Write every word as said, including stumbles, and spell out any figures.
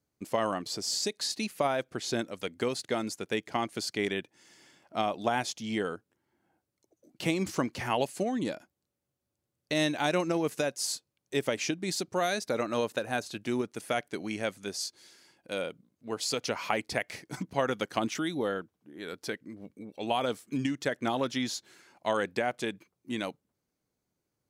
Firearms says sixty-five percent of the ghost guns that they confiscated uh, last year came from California. And I don't know if that's, if I should be surprised. I don't know if that has to do with the fact that we have this, uh, we're such a high-tech part of the country where, you know, tech, a lot of new technologies are adapted, you know,